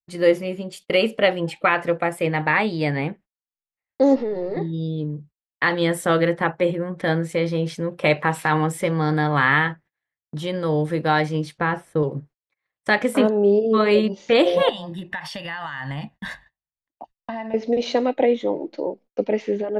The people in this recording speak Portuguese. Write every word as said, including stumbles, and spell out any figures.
de dois mil e vinte e três para vinte e quatro eu passei na Bahia, né? Uhum. E a minha sogra tá perguntando se a gente não quer passar uma semana lá de novo, igual a gente passou. Só que assim, Amiga do foi céu. perrengue pra chegar lá, né? Ai, mas me chama pra ir junto. Tô precisando